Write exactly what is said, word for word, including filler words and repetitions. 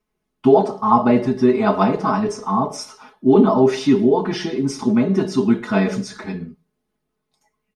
Dort arbeitete er weiter als Arzt, ohne auf chirurgische Instrumente zurückgreifen zu können.